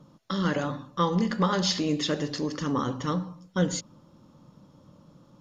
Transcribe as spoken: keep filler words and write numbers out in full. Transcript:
Ara hawnhekk ma qalx li jien traditur ta' Malta, anzi.